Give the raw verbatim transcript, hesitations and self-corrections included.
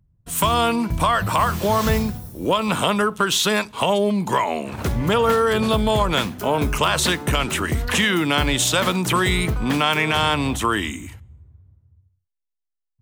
Fun, part heartwarming, one hundred percent homegrown. Miller in the Morning on Classic Country. Q ninety-seven point three, ninety-nine point three.